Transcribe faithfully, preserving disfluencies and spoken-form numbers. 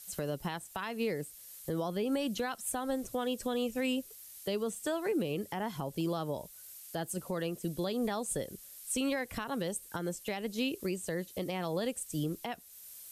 for the past five years, and while they may drop some in twenty twenty-three, they will still remain at a healthy level. That's according to Blaine Nelson, senior economist on the strategy, research, and analytics team at